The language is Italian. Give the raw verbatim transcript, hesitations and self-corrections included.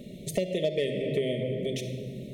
State, vabbè,